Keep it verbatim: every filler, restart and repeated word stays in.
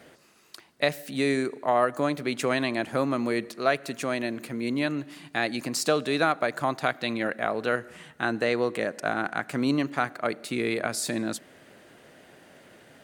If you are going to be joining at home and would like to join in communion, uh, you can still do that by contacting your elder, and they will get uh, a communion pack out to you as soon as